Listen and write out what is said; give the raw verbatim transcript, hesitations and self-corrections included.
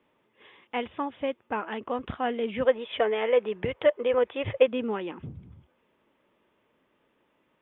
Elles sont faites par un contrôle juridictionnel des buts, des motifs et des moyens.